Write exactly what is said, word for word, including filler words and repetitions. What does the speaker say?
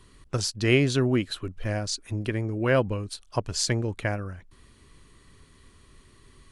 Thus days or weeks would pass in getting the whaleboats up a single cataract.